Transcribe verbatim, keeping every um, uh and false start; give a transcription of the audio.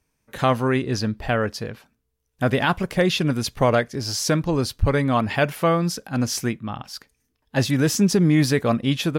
Recovery is imperative. Now, the application of this product is as simple as putting on headphones and a sleep mask. As you listen to music on each of the